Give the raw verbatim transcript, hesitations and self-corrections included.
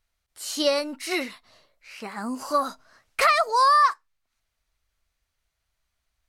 牵制，然后开火。